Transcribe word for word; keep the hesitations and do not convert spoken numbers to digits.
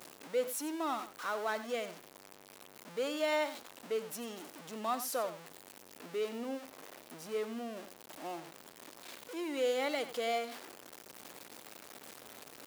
Betima awaliye, beye bedi jumoso, benu diemu on. Iwie yeleke